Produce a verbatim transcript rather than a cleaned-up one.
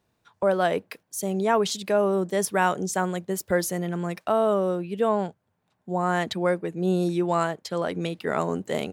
or like saying, yeah, we should go this route and sound like this person. And I'm like, oh, you don't want to work with me. You want to like make your own thing.